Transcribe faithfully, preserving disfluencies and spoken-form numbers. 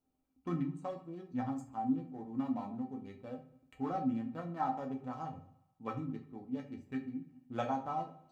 तो new south Wales जहां स्थानीय कोरोना मामलों को लेकर थोड़ा नियंत्रण में आता दिख रहा है, वहीं विक्टोरिया की स्थिति लगातार